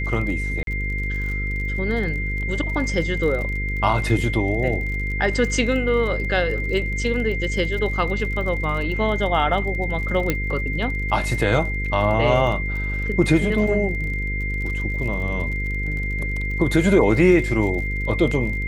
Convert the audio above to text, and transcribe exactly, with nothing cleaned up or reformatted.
그런 데 있으세요? 저는 무조건 제주도요. 아, 제주도. 네. 아니, 저 지금도, 그러니까 지금도 이제 제주도 가고 싶어서 막 이거저거 알아보고 막 그러고 있거든요. 아, 진짜요? 아, 네. 그, 제주도 뭐 좋구나. 네. 그럼 제주도에 어디에 주로 어떤 좀